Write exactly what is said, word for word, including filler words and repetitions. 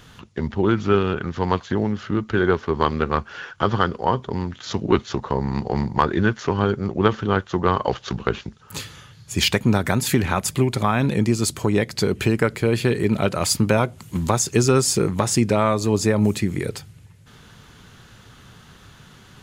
Impulse, Informationen für Pilger, für Wanderer. Einfach ein Ort, um zur Ruhe zu kommen, um mal innezuhalten oder vielleicht sogar aufzubrechen. Sie stecken da ganz viel Herzblut rein in dieses Projekt Pilgerkirche in Alt-Astenberg. Was ist es, was Sie da so sehr motiviert?